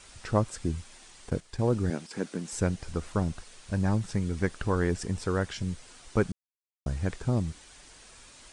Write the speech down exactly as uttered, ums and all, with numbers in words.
Trotsky that telegrams had been sent to the front announcing the victorious insurrection, but no reply had come.